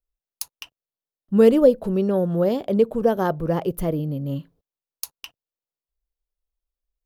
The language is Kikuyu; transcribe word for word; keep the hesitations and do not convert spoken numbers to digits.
Mweri wa ikumi na ũmwe nĩ kuraga mbura ĩtarĩ nene.